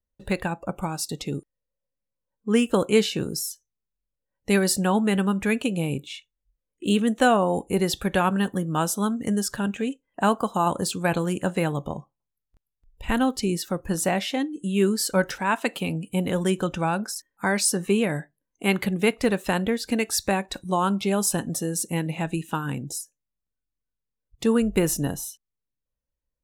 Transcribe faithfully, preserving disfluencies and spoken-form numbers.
to pick up a prostitute. Legal issues. There is no minimum drinking age. Even though it is predominantly Muslim in this country, alcohol is readily available. Penalties for possession, use, or trafficking in illegal drugs are severe, and convicted offenders can expect long jail sentences and heavy fines. Doing business.